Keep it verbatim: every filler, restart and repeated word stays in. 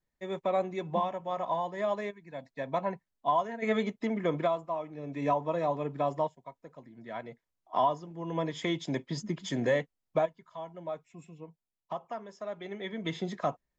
eve falan diye bağıra bağıra ağlaya ağlaya eve girerdik yani. Ben hani ağlayarak eve gittiğimi biliyorum. Biraz daha oynayalım diye yalvara yalvara biraz daha sokakta kalayım diye. Hani ağzım burnum hani şey içinde pislik içinde. Belki karnım aç susuzum. Hatta mesela benim evim beşinci kat.